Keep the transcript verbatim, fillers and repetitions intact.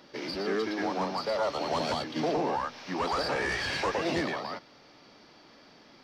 zero two one one seven one five two four, U S A, for Kenya.